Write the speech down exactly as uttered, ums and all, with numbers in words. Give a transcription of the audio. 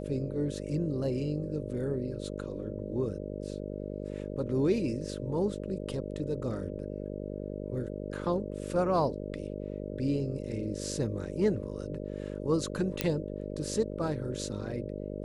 fingers inlaying the various colored woods. But Louise mostly kept to the garden, where Count Ferralti, being a semi-invalid, was content to sit by her side